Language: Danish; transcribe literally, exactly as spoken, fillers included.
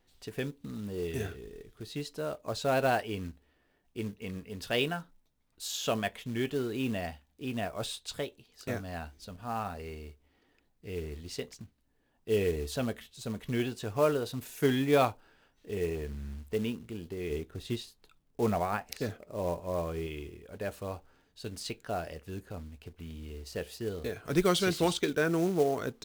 til femten øh, ja. kursister, og så er der en, en, en, en træner, som er knyttet, en af, en af os tre, som, ja. er, som har øh, øh, licensen, øh, som, er, som er knyttet til holdet, og som følger øh, den enkelte kursist undervejs, ja. og, og, øh, og derfor sådan sikrer, at vedkommende kan blive certificeret. Ja, og det kan også være en forskel. Der er nogen, hvor at,